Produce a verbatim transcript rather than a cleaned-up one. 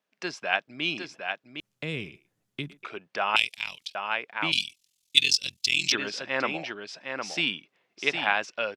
does that mean? Does that mean? A. It could die out. Die out. B. It is a dangerous, it is a animal. dangerous animal. C. It C. has a